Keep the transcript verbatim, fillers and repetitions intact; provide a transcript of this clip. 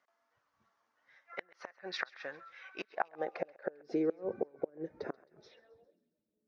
In the set construction, each element can occur zero or one times.